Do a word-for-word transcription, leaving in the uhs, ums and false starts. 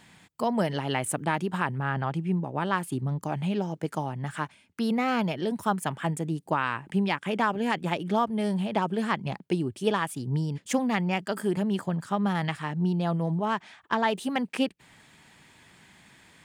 ก็เหมือนหลายๆสัปดาห์ที่ผ่านมาเนาะที่พิมพ์บอกว่าราศีมังกรให้รอไปก่อนนะคะปีหน้าเนี่ยเรื่องความสัมพันธ์จะดีกว่าพิมพ์อยากให้ดาวพฤหัสย้ายอีกรอบนึงให้ดาวพฤหัสเนี่ยไปอยู่ที่ราศีมีนช่วงนั้นเนี่ยก็คือถ้ามีคนเข้ามานะคะมีแนวโน้มว่าอะไรที่มันคิด